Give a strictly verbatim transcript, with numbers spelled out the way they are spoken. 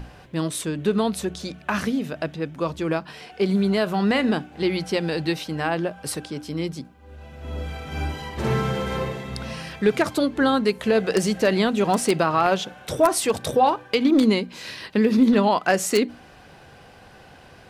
Mais on se demande ce qui arrive à Pep Guardiola, éliminé avant même les huitièmes de finale, ce qui est inédit. Le carton plein des clubs italiens durant ces barrages, trois sur trois éliminés. Le Milan A C